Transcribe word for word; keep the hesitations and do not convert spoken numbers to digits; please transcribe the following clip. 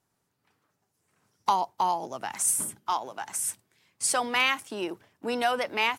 All, all of us, all of us. So Matthew, we know that Matthew